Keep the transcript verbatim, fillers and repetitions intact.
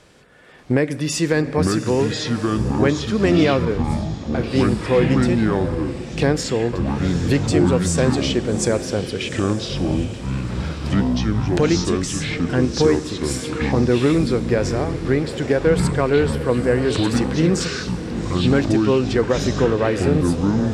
makes this event possible when too many others have been prohibited, cancelled, victims of censorship and self-censorship. Politics and Poetics on the Ruins of Gaza brings together scholars from various disciplines, multiple geographical horizons,